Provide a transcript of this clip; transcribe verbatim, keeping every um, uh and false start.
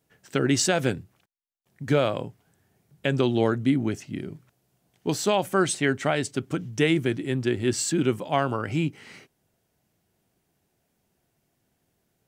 thirty-seven, go, and the Lord be with you. Well, Saul first here tries to put David into his suit of armor. He